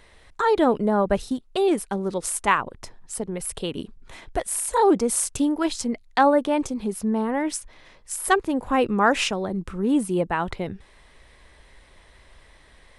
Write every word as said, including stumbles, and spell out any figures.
"I don't know, but he is a little stout," said Miss Katy, "but so distinguished and elegant in his manners, something quite martial and breezy about him."